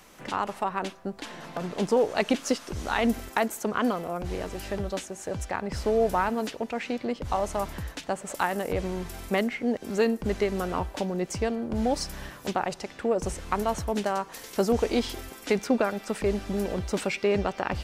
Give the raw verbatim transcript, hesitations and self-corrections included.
gerade vorhanden. Und, und so ergibt sich ein, eins zum anderen irgendwie. Also ich finde, das ist jetzt gar nicht so wahnsinnig unterschiedlich, außer dass es eine eben Menschen sind, mit denen man auch kommunizieren muss. Und bei Architektur ist es andersrum. Da versuche ich, den Zugang zu finden und zu verstehen, was der Architekt